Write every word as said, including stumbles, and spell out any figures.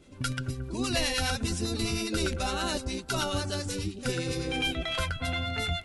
Kule ya bisuli ni bahati kwa wazazi.